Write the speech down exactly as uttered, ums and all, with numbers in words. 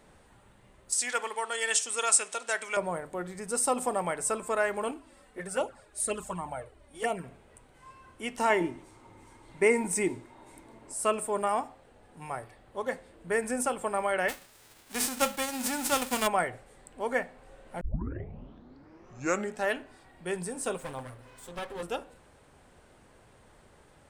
C double bond N H two जर असेल तर दॅट विल अमाइड, पण it is a sulphonamide, sulphur आहे म्हणून it is a sulphonamide. N ethyl benzene sulphonamide. Okay, benzene sulphonamide आहे. This is the benzene sulphonamide. Okay, N ethyl benzene sulphonamide. So that was the